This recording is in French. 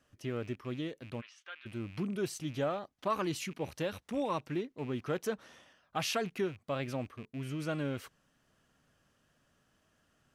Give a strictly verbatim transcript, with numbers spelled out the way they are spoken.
été euh, déployé dans les stades de Bundesliga par les supporters pour appeler au boycott. À Schalke, par exemple, où Susanne